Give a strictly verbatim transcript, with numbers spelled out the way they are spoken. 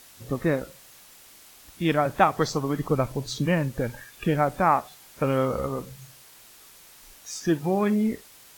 che in realtà, questo ve lo dico da consulente, che in realtà eh, se voi